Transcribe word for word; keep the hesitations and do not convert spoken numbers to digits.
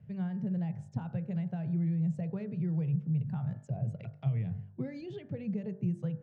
Moving on to the next topic, and I thought you were doing a segue, but you were waiting for me to comment, so I was like, oh yeah. We're usually pretty good at these like